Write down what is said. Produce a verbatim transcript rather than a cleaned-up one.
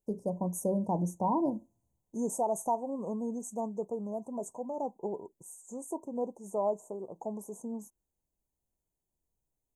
O que que aconteceu em cada história? Isso, elas estavam no início dando depoimento, mas como era o- justo o primeiro episódio, foi como se assim,